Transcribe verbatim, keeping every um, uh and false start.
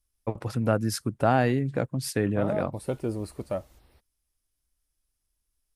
a oportunidade de escutar aí, que aconselho, é Ah, legal. com certeza vou escutar.